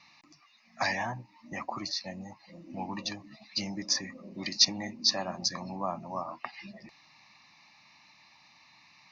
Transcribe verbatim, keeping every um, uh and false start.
Ayan yakurikiranye mu buryo bwimbitse buri kimwe cyaranze umubano wabo